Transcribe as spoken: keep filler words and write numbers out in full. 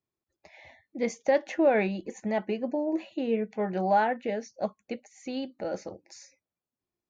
The estuary is navigable here for the largest of deep-sea vessels.